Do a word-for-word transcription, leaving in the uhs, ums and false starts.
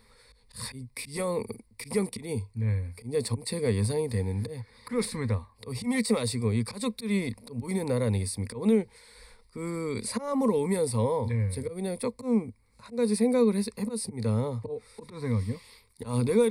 이 귀경 귀경길이 네. 굉장히 정체가 예상이 되는데 그렇습니다. 또 힘 잃지 마시고 이 가족들이 또 모이는 날 아니겠습니까? 오늘 그 상암으로 오면서 네. 제가 그냥 조금 한 가지 생각을 해, 해봤습니다. 어, 어떤 생각이요? 야, 내가